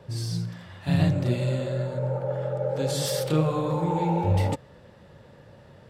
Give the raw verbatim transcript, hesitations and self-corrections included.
And in the story